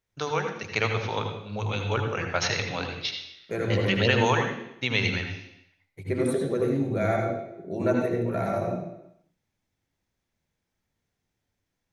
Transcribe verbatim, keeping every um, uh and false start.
Gol, creo que fue un muy buen gol por el pase de Modric. Pero, El por primer ejemplo, gol, dime, dime. es que no se puede jugar una temporada